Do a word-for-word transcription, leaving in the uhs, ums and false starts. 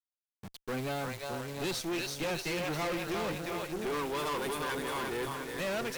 Bring on, bring on this week's guest, Andrew. How are you doing? Doing well. Thanks for having me on, dude. Man, I'm excited.